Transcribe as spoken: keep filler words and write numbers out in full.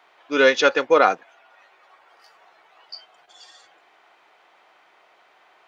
durante a temporada.